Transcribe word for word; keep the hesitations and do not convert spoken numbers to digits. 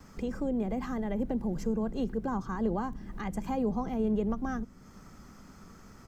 ที่คืนเนี่ยได้ทานอะไรที่เป็นผงชูรสอีกหรือเปล่าคะหรือว่าอาจจะแค่อยู่ห้องแอร์เย็นๆมากๆ